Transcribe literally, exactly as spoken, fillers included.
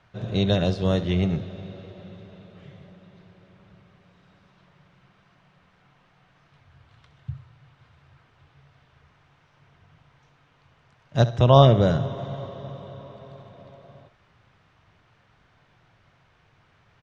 إلى أزواجهن. التراب